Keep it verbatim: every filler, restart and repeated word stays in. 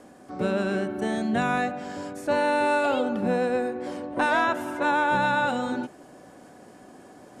But then I found her, I found